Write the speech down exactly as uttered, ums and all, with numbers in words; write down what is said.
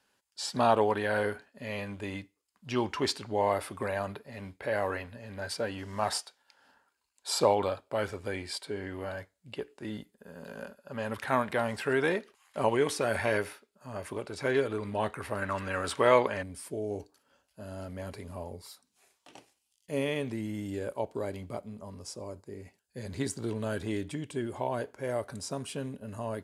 smart audio and the dual twisted wire for ground and power in, and they say you must solder both of these to uh, get the uh, amount of current going through there. Oh, we also have, I forgot to tell you, a little microphone on there as well, and four uh, mounting holes, and the uh, operating button on the side there. And here's the little note here: due to high power consumption and high